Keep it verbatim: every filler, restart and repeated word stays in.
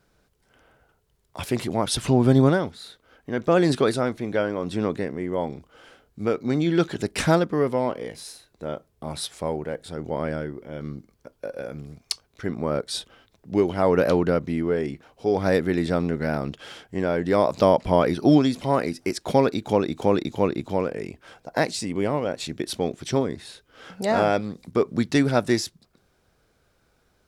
I think it wipes the floor with anyone else. You know, Berlin's got its own thing going on, do not get me wrong. But when you look at the calibre of artists that us, Fold, X O Y O, um, um, Printworks, Will Howard at L W E, Jorge at Village Underground, you know, the Art of Dark parties, all these parties, it's quality, quality, quality, quality, quality. Actually, we are actually a bit spoilt for choice. Yeah. Um, but we do have this